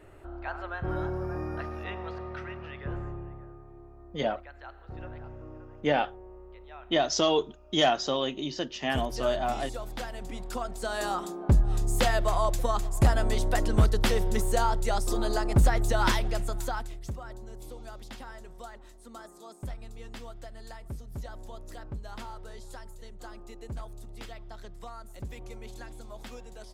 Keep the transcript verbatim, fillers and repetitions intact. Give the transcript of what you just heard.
Ganz am Ende sagst du irgendwas Cringiges. Yeah. Die ganze Atmos wieder weg. Yeah. Yeah, so, yeah, so like you said channel, so uh, I... Selber Opfer, es keiner mich betteln wollte, trifft mich sehr hart. Ja, so eine lange Zeit, ja, ein ganzer Tag. Gespaltene Zunge, hab ich keine Wein. Zumal Ross hängen mir nur deine Lines und ja, vor Treppen, da habe ich Angst. Nehm dank dir den Aufzug direkt nach Advance. Entwickle mich langsam, auch würde das